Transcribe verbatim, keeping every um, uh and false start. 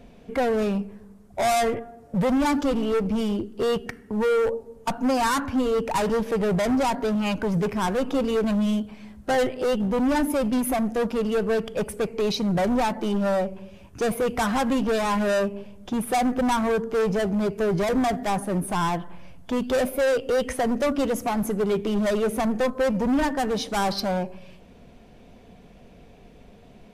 करें और दुनिया के लिए भी एक वो अपने आप ही एक आइडल फिगर बन जाते हैं, कुछ दिखावे के लिए नहीं, पर एक दुनिया से भी संतों के लिए वो एक एक्सपेक्टेशन बन जाती है। जैसे कहा भी गया है कि संत ना होते जग में तो जल मरता संसार, कि कैसे एक संतों की रिस्पॉन्सिबिलिटी है, ये संतों पे दुनिया का विश्वास है